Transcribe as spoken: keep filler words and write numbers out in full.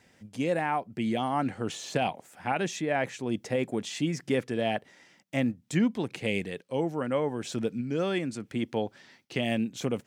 get out beyond herself? How does she actually take what she's gifted at and duplicate it over and over so that millions of people can sort of